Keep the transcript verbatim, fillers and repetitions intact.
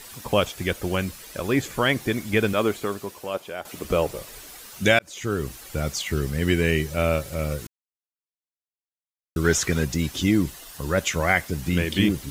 clutch to get the win. At least Frank didn't get another cervical clutch after the bell, though. That's true. That's true. Maybe they uh, uh, risking a D Q, a retroactive D Q. Maybe.